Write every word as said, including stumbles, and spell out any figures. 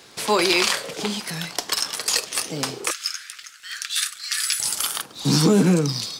For you. Here you go. There.